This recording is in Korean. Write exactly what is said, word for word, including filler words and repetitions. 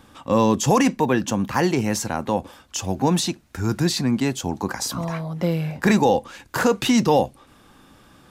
어, 조리법을 좀 달리해서라도 조금씩 더 드시는 게 좋을 것 같습니다. 어, 네. 그리고 커피도